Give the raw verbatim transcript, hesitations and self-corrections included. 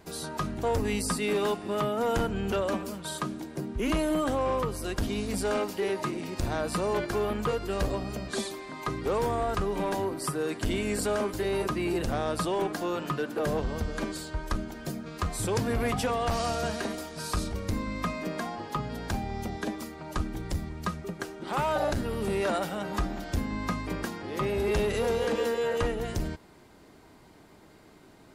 Always see open doors. He who holds the keys of David has opened the doors. The one who holds the keys of David has opened the doors. So we rejoice. Hallelujah. Yeah.